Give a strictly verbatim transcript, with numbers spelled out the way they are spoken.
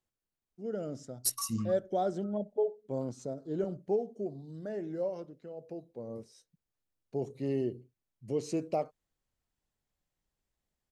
Segurança. É Sim. quase uma poupança. Ele é um pouco melhor do que uma poupança, porque você está